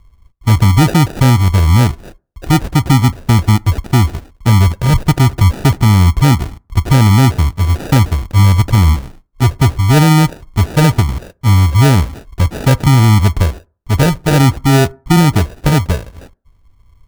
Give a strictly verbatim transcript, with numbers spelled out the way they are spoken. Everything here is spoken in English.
When conditions favor their mate, quick strategic thinking is crucial, and with obstacles consistently impending, determination is essential in overcoming them. It's this willingness, decisiveness, and resilience that sets Marines apart. Without fighting spirit, we don't get fight back.